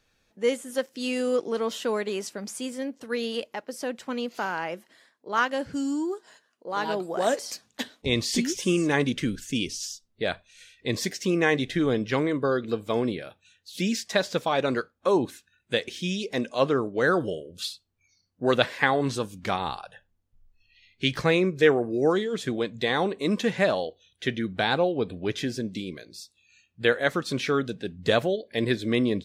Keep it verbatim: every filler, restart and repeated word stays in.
This is a few little shorties from season three, episode twenty-five. Laga who? Laga Lag what? what? In sixteen ninety-two, Thies. Yeah. In sixteen ninety-two in Jungenberg, Livonia, Thies testified under oath that he and other werewolves were the hounds of God. He claimed they were warriors who went down into hell to do battle with witches and demons. Their efforts ensured that the devil and his minions